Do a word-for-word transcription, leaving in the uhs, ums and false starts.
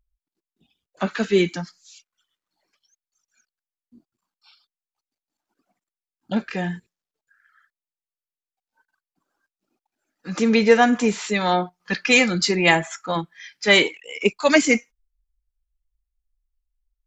Ho capito. Ok. Ti invidio tantissimo perché io non ci riesco. Cioè, è come se